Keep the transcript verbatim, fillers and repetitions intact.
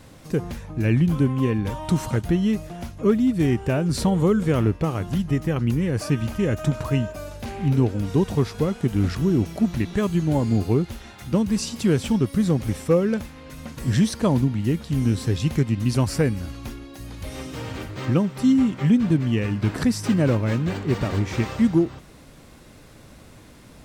La lune de miel tout frais payée, Olive et Ethan s'envolent vers le paradis déterminés à s'éviter à tout prix. Ils n'auront d'autre choix que de jouer au couple éperdument amoureux dans des situations de plus en plus folles, jusqu'à en oublier qu'il ne s'agit que d'une mise en scène. L'anti-lune de miel de Christina Loren est paru chez Hugo.